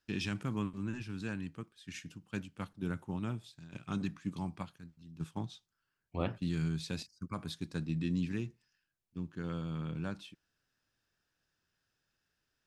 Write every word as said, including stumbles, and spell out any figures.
J'ai j'ai un peu abandonné, je faisais à l'époque parce que je suis tout près du parc de la Courneuve, c'est un des plus grands parcs d'Île-de-France. Et Ouais. puis euh, c'est assez sympa parce que tu as des dénivelés. Donc euh, là, tu